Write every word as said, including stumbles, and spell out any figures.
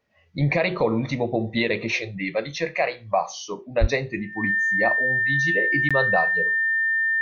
Incaricò l'ultimo pompiere che scendeva di cercare in basso un agente di polizia o un vigile e di mandarglielo.